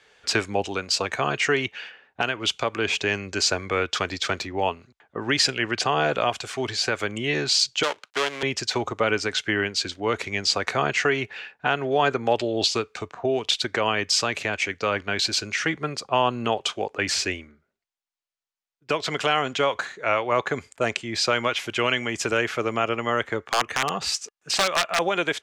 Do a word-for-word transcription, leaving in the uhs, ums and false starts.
Model in Psychiatry, and it was published in December twenty twenty-one. Recently retired after forty-seven years, Jock joined me to talk about his experiences working in psychiatry and why the models that purport to guide psychiatric diagnosis and treatment are not what they seem. Doctor McLaren, Jock, uh, welcome. Thank you so much for joining me today for the Mad in America podcast. So I, I wondered if